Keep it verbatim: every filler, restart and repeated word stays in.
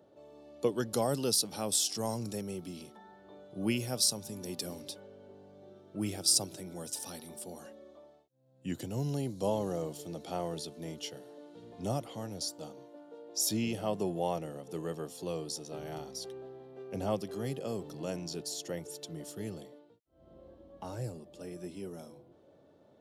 But regardless of how strong they may be, we have something they don't. We have something worth fighting for. You can only borrow from the powers of nature, not harness them. See how the water of the river flows as I ask, and how the great oak lends its strength to me freely. I'll play the hero.